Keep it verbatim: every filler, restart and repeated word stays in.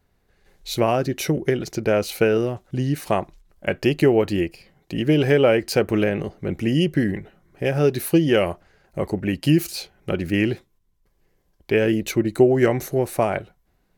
Svarede de to ældste deres fader lige frem, at det gjorde de ikke. De ville heller ikke tage på landet, men blive i byen. Her havde de friere og kunne blive gift, når de ville. Deri tog de gode jomfruer fejl.